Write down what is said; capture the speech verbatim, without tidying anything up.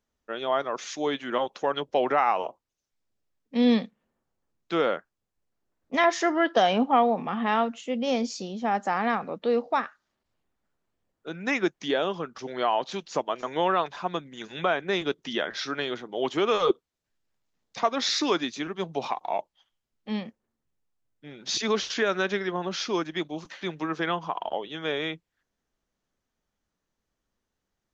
人要挨那儿说一句，然后突然就爆炸了。嗯，对，那是不是等一会儿我们还要去练习一下咱俩的对话？呃，那个点很重要，就怎么能够让他们明白那个点是那个什么？我觉得它的设计其实并不好。嗯嗯，西河试验在这个地方的设计并不并不是非常好，因为